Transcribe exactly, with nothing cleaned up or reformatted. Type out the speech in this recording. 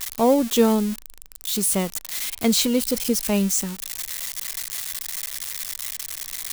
"Oh, John," she said, and she lifted his face up.